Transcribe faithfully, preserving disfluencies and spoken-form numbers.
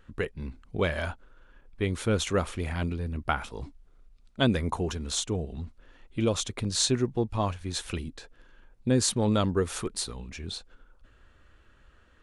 Britain, where, being first roughly handled in a battle, and then caught in a storm, he lost a considerable part of his fleet, no small number of foot soldiers,